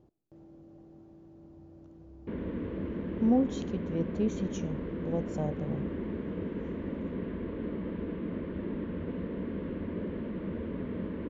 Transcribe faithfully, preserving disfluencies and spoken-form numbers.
мультики две тысячи двадцатого